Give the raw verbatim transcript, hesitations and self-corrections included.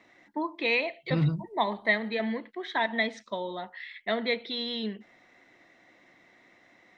Porque eu fico Uhum. morta, é um dia muito puxado na escola, é um dia que